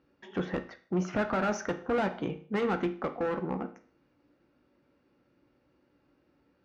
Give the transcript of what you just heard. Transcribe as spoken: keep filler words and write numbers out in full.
kohustused, mis väga rasked polegi, näivad ikka koormavad.